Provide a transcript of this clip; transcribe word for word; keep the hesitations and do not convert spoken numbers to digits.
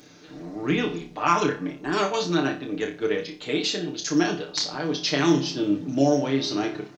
really bothered me. Now, it wasn't that I didn't get a good education. It was tremendous. I was challenged in more ways than I could